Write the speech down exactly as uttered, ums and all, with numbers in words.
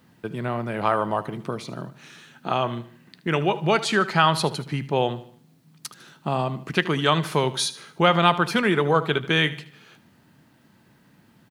you know, and they hire a marketing person. Or, um, you know, what, what's your counsel to people, um, particularly young folks, who have an opportunity to work at a big